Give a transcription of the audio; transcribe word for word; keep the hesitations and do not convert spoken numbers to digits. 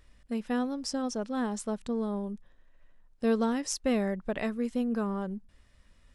They found themselves at last left alone, their lives spared but everything gone.